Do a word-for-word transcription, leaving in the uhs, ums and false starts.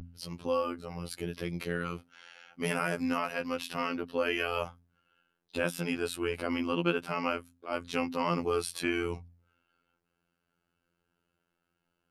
some plugs. I'm going to get it taken care of. Man, I have not had much time to play uh, Destiny this week. I mean, a little bit of time I've I've jumped on was to